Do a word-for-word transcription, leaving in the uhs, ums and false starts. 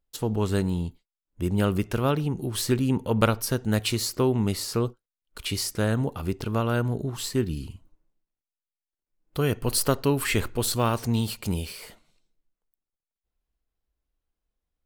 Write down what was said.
osvobození by měl vytrvalým úsilím obracet nečistou mysl k čistému a vytrvalému úsilí. To je podstatou všech posvátných knih.